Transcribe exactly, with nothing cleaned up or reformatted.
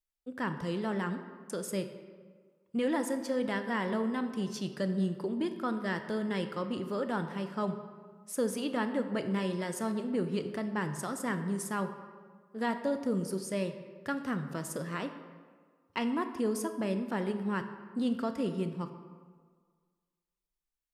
cũng cảm thấy lo lắng, sợ sệt. Nếu là dân chơi đá gà lâu năm thì chỉ cần nhìn cũng biết con gà tơ này có bị vỡ đòn hay không. Sở dĩ đoán được bệnh này là do những biểu hiện căn bản rõ ràng như sau. Gà tơ thường rụt rè, căng thẳng và sợ hãi. Ánh mắt thiếu sắc bén và linh hoạt, nhìn có thể hiền hoặc